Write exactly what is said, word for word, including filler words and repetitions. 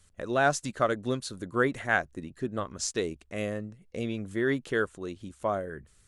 At last he caught a glimpse of the great hat that he could not mistake, and, aiming very carefully, he fired.